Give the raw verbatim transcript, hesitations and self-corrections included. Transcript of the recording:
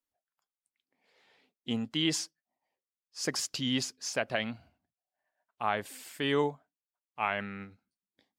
In this sixties setting, I feel I'm